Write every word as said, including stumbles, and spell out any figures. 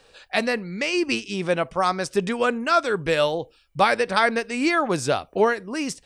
and then maybe even a promise to do another bill by the time that the year was up, or at least